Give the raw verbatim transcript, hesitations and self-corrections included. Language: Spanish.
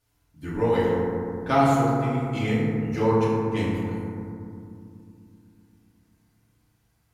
The Royal Casualty in George Gentry.